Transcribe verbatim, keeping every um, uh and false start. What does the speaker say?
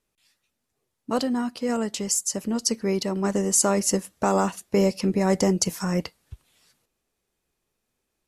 Modern archaeologists have not agreed on whether the site of Baalath Beer can be identified.